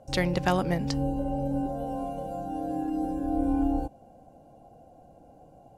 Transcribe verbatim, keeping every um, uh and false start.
during development.